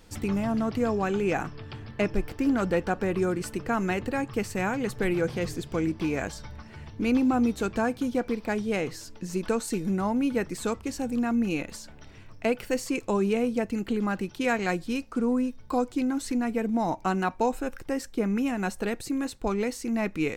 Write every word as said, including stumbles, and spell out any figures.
Στη Νέα Νότια Ουαλία επεκτείνονται τα περιοριστικά μέτρα και σε άλλες περιοχές της πολιτείας. Μήνυμα Μητσοτάκη για πυρκαγιές. Ζητώ συγγνώμη για τις όποιες αδυναμίες. Έκθεση ΟΗΕ για την κλιματική αλλαγή κρούει κόκκινο συναγερμό, αναπόφευκτες και μη αναστρέψιμες πολλές συνέπειες.